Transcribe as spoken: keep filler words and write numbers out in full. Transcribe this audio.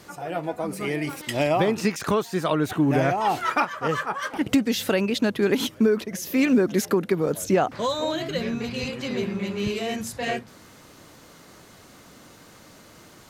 Sei doch mal ganz ehrlich. Naja. Wenn es nichts kostet, ist alles gut. Naja. Typisch fränkisch natürlich. Möglichst viel, möglichst gut gewürzt, ja. Ohne Grimme geht die Mimi nie ins Bett.